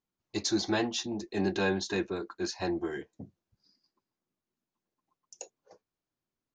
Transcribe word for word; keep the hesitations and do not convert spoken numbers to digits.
It was mentioned in the Domesday Book as Henbury.